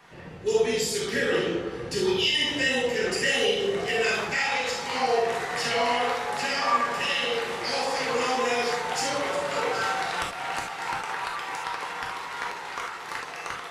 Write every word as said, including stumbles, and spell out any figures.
will be superior to anything contained in a package called John, John McCain, also known as George Bush.